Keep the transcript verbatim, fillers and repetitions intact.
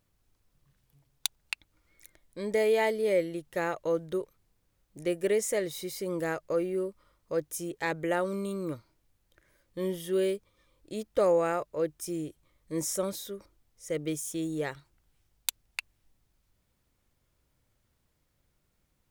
Nda yaliya lika odo degree celsius nga oyo oti ablaninho. Nzue itowa oti nsansu sebesieya.